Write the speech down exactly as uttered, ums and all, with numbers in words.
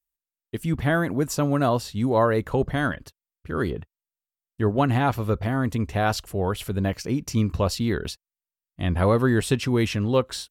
If you parent with someone else, you are a co-parent, period. You're one half of a parenting task force for the next eighteen plus years. And however your situation looks,